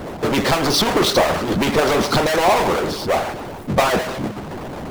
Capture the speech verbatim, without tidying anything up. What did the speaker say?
becomes a superstar because of Canelo Alvarez. But